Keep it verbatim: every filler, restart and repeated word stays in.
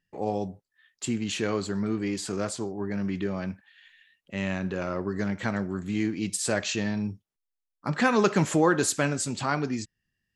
old T V shows or movies. So that's what we're going to be doing. And uh, we're going to kind of review each section. I'm kind of looking forward to spending some time with these